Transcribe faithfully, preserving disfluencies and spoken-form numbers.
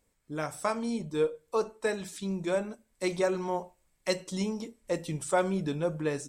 La famille de Otelfingen, également Ettling, est une famille de noblesse.